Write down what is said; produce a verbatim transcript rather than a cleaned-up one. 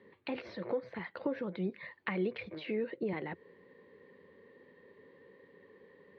Elle se consacre aujourd'hui à l'écriture et à la